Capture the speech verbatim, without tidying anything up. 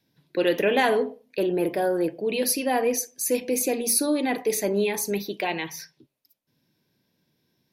Por otro lado, el mercado de curiosidades se especializó en artesanías mexicanas.